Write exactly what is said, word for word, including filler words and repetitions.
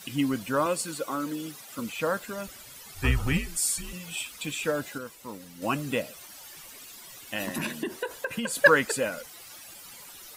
he withdraws his army from Chartres. They laid siege to Chartres for one day. And peace breaks out.